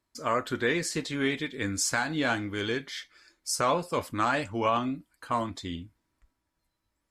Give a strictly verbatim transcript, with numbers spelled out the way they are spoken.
are today situated in Sanyang Village, south of Nai Huang County.